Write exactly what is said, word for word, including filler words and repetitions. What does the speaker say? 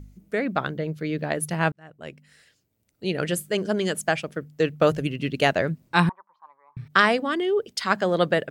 very bonding for you guys to have that, like, you know, just think something that's special for the both of you to do together. Uh-huh. I want to talk a little bit